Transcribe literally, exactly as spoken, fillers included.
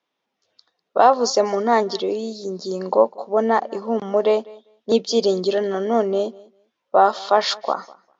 bavuze mu ntangiriro y'iyi ngingo kubona ihumure n'ibyiringiro nanone bafashwa